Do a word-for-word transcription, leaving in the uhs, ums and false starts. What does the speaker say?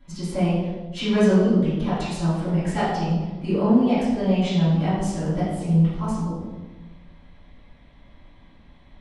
to say, she resolutely kept herself from accepting the only explanation of the episode that seemed possible.